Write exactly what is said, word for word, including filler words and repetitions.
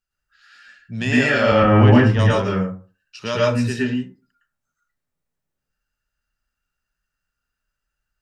Mais, Mais euh, ouais, ouais, je regarde, euh, je regarde une série.